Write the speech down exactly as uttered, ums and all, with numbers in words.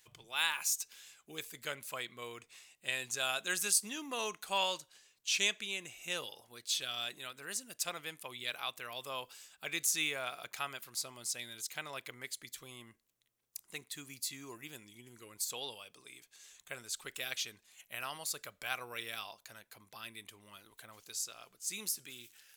a blast with the gunfight mode. And uh, there's this new mode called Champion Hill, which, uh, you know, there isn't a ton of info yet out there, although I did see a, a comment from someone saying that it's kind of like a mix between, I think, two v two, or even, you can even go in solo, I believe, kind of this quick action, and almost like a battle royale kind of combined into one, kind of with this, uh, what seems to be